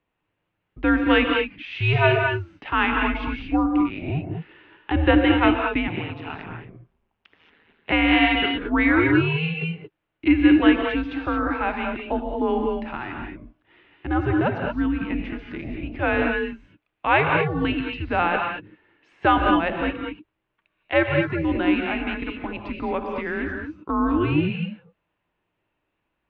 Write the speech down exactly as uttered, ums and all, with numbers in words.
There's like, like she has time when she's working, and then they have family time. And rarely is it like just her having alone time. And I was like, that's really interesting, because I relate to that somewhat. Like, like every single night I make it a point to go upstairs early